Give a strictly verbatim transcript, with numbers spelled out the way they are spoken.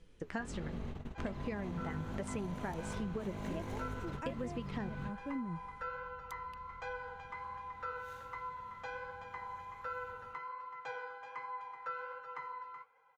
the customer, procuring them the same price he would have paid. It was because